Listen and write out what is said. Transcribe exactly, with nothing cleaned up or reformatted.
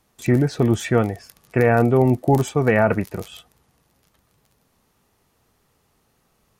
posibles soluciones, creando un curso de árbitros.